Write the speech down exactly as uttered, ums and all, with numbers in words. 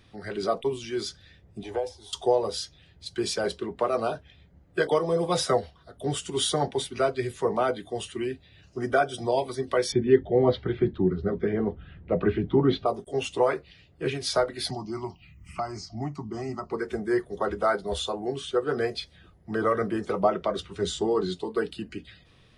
realizado todos os dias em diversas escolas especiais pelo Paraná. E agora uma inovação, a construção, a possibilidade de reformar, de construir unidades novas em parceria com as prefeituras, né? O terreno da prefeitura, o Estado constrói, e a gente sabe que esse modelo faz muito bem e vai poder atender com qualidade nossos alunos e, obviamente, um melhor ambiente de trabalho para os professores e toda a equipe